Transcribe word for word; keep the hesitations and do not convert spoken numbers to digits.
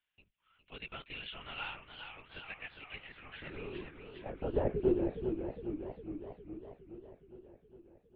פה דיברתי לשון הרע, אז לקח לי כסף לא שלי.